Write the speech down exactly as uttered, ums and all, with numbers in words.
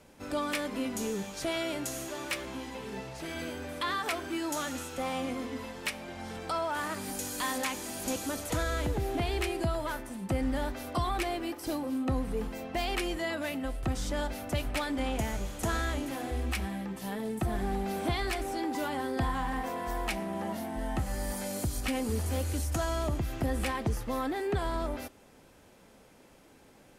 Gonna give you a chance. I hope you understand. Oh, I, I like to take my time. Maybe go out to dinner, or maybe to a movie. Baby, there ain't no pressure. Take one day at a time. Time, time, time, time. And let's enjoy our lives. Can we take it slow? Cause I just wanna know.